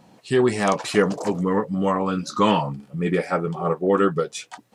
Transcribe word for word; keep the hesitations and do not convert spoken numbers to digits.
Here we have Pierre Morland's Gong. Maybe I have them out of order, but